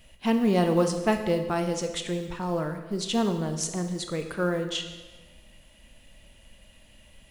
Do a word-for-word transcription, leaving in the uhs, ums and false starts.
Henrietta was affected by his extreme pallor, his gentleness, and his great courage.